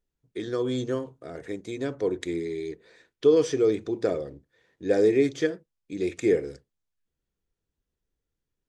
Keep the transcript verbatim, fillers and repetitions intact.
Él no vino a Argentina porque todos se lo disputaban, la derecha y la izquierda.